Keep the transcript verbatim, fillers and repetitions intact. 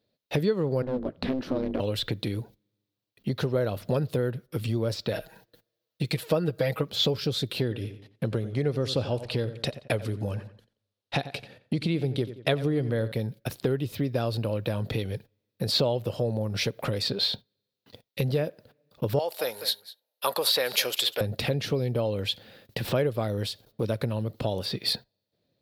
Have you ever wondered what ten trillion dollars could do? You could write off one-third of U S debt. You could fund the bankrupt Social Security and bring universal health care to everyone. Heck, you could even give every American a thirty-three thousand dollars down payment and solve the home ownership crisis. And yet, of all things, Uncle Sam chose to spend ten trillion dollars to fight a virus with economic policies.